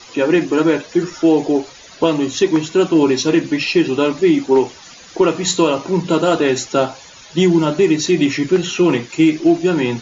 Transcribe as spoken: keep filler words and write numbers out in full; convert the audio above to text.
che avrebbero aperto il fuoco quando il sequestratore sarebbe sceso dal veicolo con la pistola puntata alla testa di una delle sedici persone che ovviamente